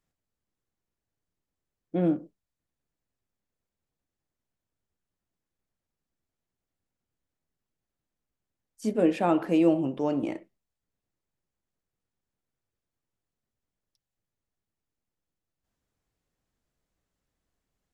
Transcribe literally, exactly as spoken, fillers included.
嗯基本上可以用很多年。